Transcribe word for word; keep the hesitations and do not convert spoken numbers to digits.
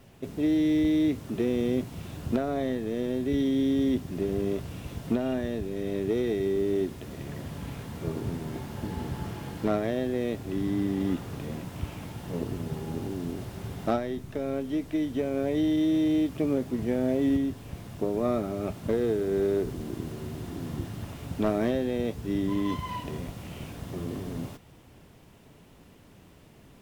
Re de nai re re de nai re re de nai re re de ai ka jiki jai tumaku jai pawa he nai re re